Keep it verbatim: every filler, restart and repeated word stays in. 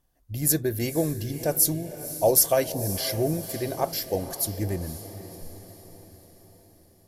Diese Bewegung dient dazu, ausreichenden Schwung für den Absprung zu gewinnen.